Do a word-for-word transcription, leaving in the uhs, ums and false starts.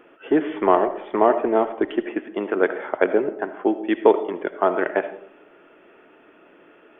He's smart, smart enough to keep his intellect hidden and fool people into underestimating